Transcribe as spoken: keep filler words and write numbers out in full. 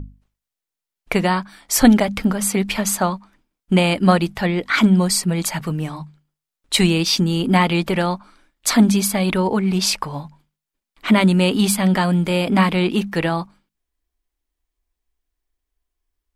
그가 손 같은 것을 펴서 내 머리털 한 모숨을 잡으며 주의 신이 나를 들어 천지 사이로 올리시고 하나님의 이상 가운데 나를 이끌어